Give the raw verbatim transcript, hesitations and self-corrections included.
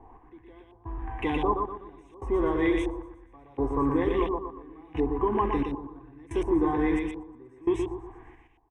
que adoptan sociedades para resolver los problemas de cómo atender las necesidades de sus